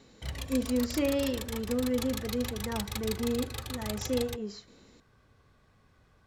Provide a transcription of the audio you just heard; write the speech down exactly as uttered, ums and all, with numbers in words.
If you say we don't really believe enough, maybe like I say is